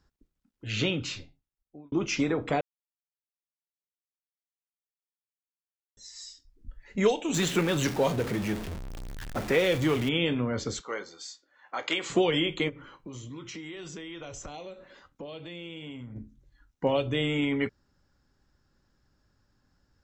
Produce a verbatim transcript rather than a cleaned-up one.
Gente, o luthier é o cara... E outros instrumentos de corda, acredito. Até violino, essas coisas. A quem for aí, quem, os luthiers aí da sala, podem, podem me